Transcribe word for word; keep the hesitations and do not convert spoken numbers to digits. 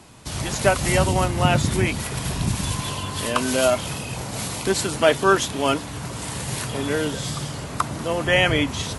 Just got the other one last week, and uh, this is my first one, and there's no damage.